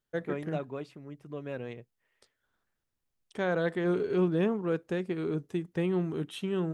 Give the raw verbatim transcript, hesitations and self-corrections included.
que eu Caraca, ainda cara. gosto muito do Homem-Aranha. Caraca, eu, eu lembro até que eu, te- tenho, um- eu tinha um